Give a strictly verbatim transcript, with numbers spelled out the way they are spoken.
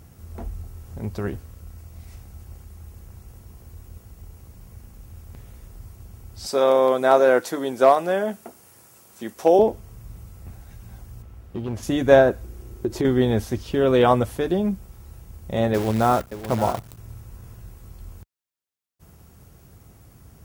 and three. So now that our tubing's on there, if you pull, you can see that the tubing is securely on the fitting and it will not, it will come not. off.